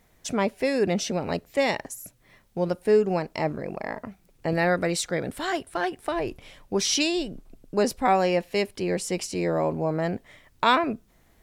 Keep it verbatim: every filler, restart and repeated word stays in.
my food, and she went like this. Well, the food went everywhere, and everybody's screaming, fight, fight, fight. Well, she was probably a fifty or sixty year old woman. I'm